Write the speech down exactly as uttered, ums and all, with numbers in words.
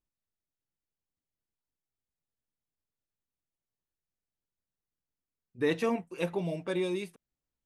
De hecho, es, un- es como un periodista